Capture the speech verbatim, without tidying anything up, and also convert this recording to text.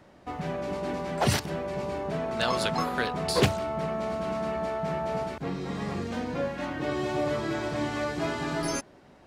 That was a crit.